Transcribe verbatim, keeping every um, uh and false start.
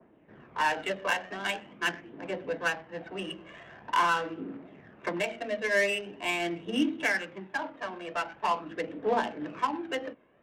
Uh, just last night, I guess it was last this week, um, from next to Missouri, and he started himself telling me about the problems with the blood. And the problems with the